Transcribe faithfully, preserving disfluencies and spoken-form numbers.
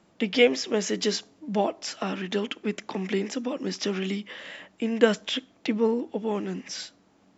The game's messages boards are riddled with complaints about mysteriously indestructible opponents.